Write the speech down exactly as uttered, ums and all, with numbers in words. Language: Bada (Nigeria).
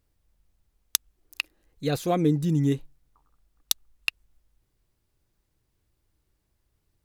Yasua mendininge.